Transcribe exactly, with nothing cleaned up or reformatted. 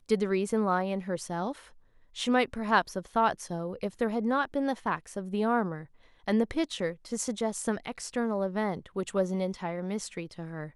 Did the reason lie in herself? She might perhaps have thought so if there had not been the facts of the armor, and the picture to suggest some external event which was an entire mystery to her.